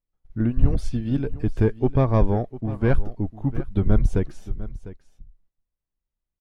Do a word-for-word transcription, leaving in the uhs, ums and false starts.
L'union civile était auparavant ouverte aux couples de même sexe.